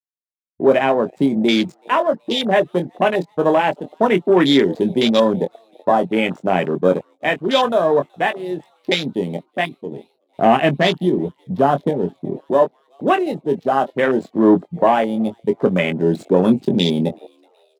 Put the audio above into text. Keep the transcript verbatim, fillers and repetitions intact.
what our team needs. Our team has been punished for the last twenty-four years in being owned by Dan Snyder, but as we all know, that is changing, thankfully. Uh, and thank you, Josh Harris Group. Well, what is the Josh Harris Group buying the Commanders going to mean